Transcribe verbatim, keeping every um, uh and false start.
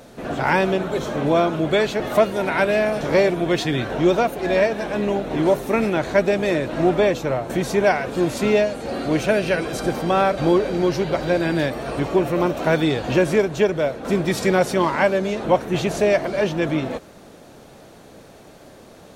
عامل ومباشر فضلا على غير مباشرين. يضاف إلى هذا أنه يوفر لنا خدمات مباشرة في سلع تونسية ويشجع الاستثمار الموجود بحذانا هنا، يكون في المنطقة هذه. جزيرة جربة تين ديستيناسيون عالمية، وقت يجي السائح الأجنبي